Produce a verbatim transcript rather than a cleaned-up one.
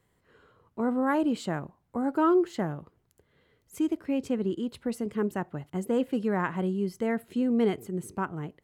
or a variety show, or a gong show. See the creativity each person comes up with as they figure out how to use their few minutes in the spotlight